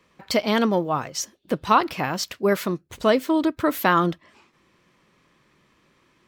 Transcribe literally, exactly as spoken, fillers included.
To Animal Wise, the podcast where from playful to profound,